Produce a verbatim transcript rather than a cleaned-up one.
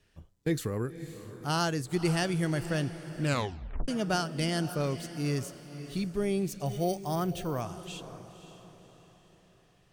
Thanks, Robert. Ah, it is good to have you here, my friend. Now, the thing about Dan, folks, is he brings a whole entourage.